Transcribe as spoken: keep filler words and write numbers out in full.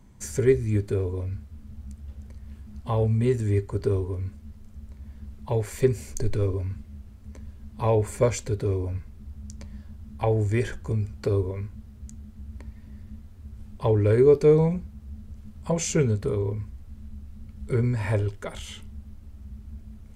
þriðjudögum, á miðvikudögum, á fimmtudögum, á föstudögum, á virkum dögum, á laugardögum, á sunnudögum, um helgar.